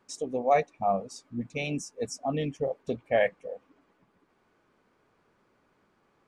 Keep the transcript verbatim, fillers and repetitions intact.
The text of the White House retains its uninterrupted character.